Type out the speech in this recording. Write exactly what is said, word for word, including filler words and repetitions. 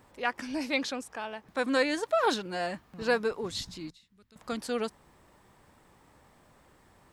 Jak największą skalę. Pewno jest ważne, żeby uczcić, bo to w końcu roz...